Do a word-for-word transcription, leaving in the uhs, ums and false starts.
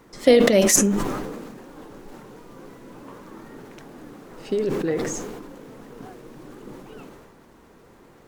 Veelpleksen. Veelplex.